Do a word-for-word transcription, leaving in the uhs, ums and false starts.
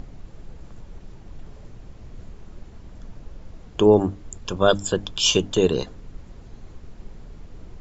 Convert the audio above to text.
том двадцать четыре.